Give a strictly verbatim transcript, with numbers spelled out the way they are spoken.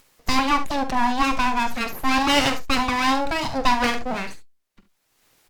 Todo incluía toda zarzuela hasta el momento de Wagner.